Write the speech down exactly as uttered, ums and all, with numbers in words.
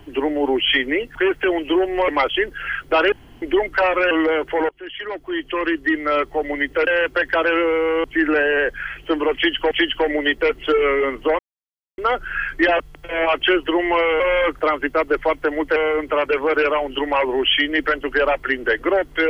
drumul Rușinii, este un drum mașini, dar este un drum care îl folosesc și locuitorii din comunități pe care le, sunt vreo cinci comunități în zonă. Iar acest drum tranzitat de foarte multe, într-adevăr era un drum al rușinii pentru că era plin de gropi.